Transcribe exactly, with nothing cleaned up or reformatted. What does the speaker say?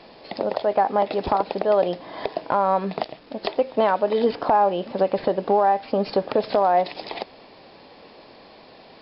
It looks like that might be a possibility. Um, it's thick now, but it is cloudy because, like I said, the borax seems to have crystallized.